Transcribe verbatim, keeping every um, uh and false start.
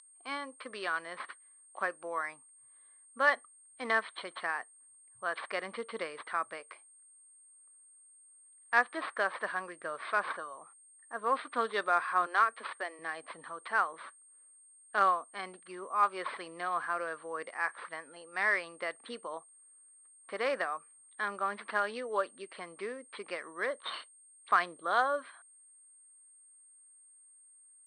and, to be honest, quite boring. But enough chit-chat. Let's get into today's topic. I've discussed the Hungry Ghost Festival. I've also told you about how not to spend nights in hotels. Oh, and you obviously know how to avoid accidentally marrying dead people. Today, though, I'm going to tell you what you can do to get rich, find love,